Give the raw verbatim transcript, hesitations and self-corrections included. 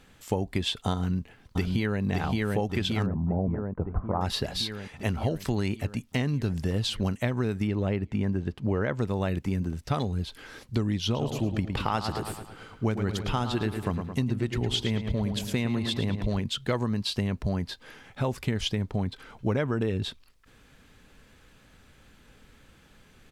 focus on the here and now, here focus the on the moment, the, the process. The and hopefully at the end of this, whenever the light at the end of the, wherever the light at the end of the tunnel is, the results will be positive. Whether it's positive from individual standpoints, family standpoints, government standpoints, healthcare standpoints, whatever it is,